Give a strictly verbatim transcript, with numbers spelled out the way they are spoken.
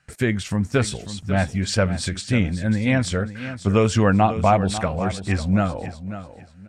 figs from thistles, Matthew seven sixteen, and the answer, for those who are not Bible scholars, is no.